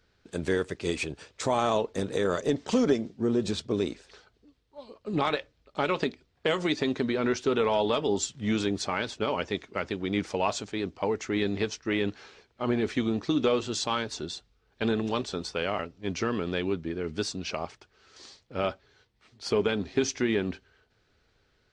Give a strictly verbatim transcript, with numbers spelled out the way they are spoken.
and verification, trial and error, including religious belief? Not, I don't think everything can be understood at all levels using science. No, I think I think we need philosophy and poetry and history, and I mean, if you include those as sciences, and in one sense they are. In German, they would be. They're Wissenschaft. Uh, so then history and